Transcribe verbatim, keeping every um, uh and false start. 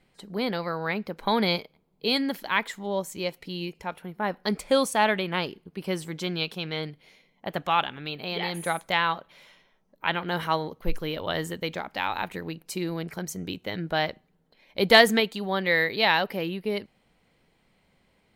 win over a ranked opponent in the actual C F P top twenty-five until Saturday night because Virginia came in at the bottom. I mean, A and M yes. dropped out. I don't know how quickly it was that they dropped out after week two when Clemson beat them, but it does make you wonder, yeah, okay, you get